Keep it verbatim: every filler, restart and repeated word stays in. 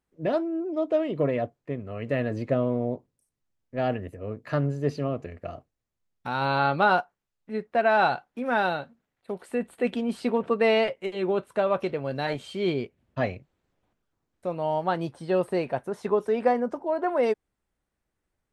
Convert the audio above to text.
何のためにこれやってんのみたいな時間をがあるんですよ。感じてしまうというか。ああ、まあ、言ったら、今、直接的に仕事で英語を使うわけでもないし、はい。その、まあ、日常生活、仕事以外のところでも英語